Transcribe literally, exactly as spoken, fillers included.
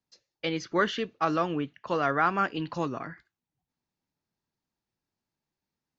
and is worshipped along with Kolarama in Kolar.